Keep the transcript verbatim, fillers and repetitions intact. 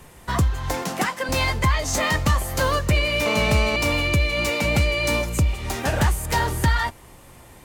Как мне дальше поступить?